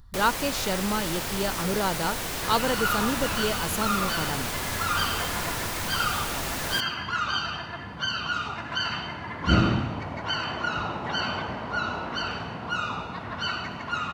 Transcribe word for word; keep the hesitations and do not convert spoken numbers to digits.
ராகேஷ் சர்மா இயக்கிய அனுராதா அவரது சமீபத்திய அசாமிய படம்.